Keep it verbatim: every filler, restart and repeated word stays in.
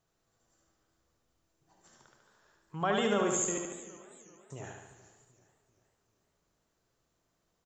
Малиновый свет.